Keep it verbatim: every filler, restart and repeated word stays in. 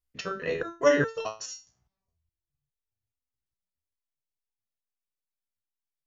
Terminator, what are your thoughts?